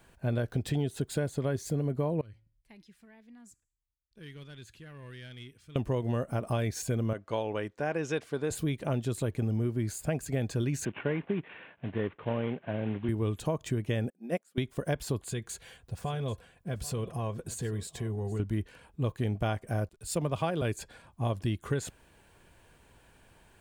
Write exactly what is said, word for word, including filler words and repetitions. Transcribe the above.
and uh, continued success at ICE Cinema Galway. Thank you for having us. There you go. That is Chiara Oriani, film programmer at ICE Cinema Galway. That is it for this week on Just Like in the Movies. Thanks again to Lisa Tracy and Dave Coyne, and we will talk to you again next week for episode six, the final episode of series two, where we'll be looking back at some of the highlights of the Chris